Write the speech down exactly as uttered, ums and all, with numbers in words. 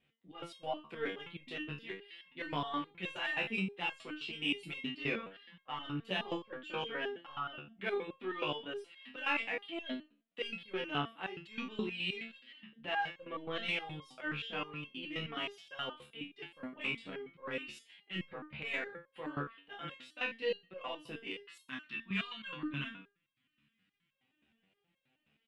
let's walk through it like you did with your, your mom, because I, I think that's what she needs me to do, um, to help her children uh, go through all this. But I, I can't thank you enough. I do believe that the millennials are showing even myself a different way to embrace and prepare for the unexpected, but also the expected. We all know we're going to